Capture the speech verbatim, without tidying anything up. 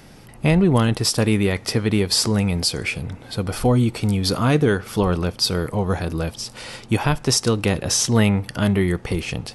And we wanted to study the activity of sling insertion. So before you can use either floor lifts or overhead lifts, you have to still get a sling under your patient.